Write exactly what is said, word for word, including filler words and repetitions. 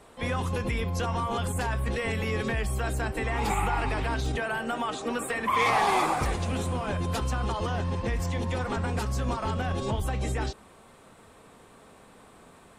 Yoxdur deyib cavanlıq səhvi də eləyir. Mercedes sətələyən qızlar qaqaş görəndə maşınımı selfie eləyir. Çəkmiş boyu, qaçar dalı, heç kim görmədən qaçım aranı. on səkkiz yaş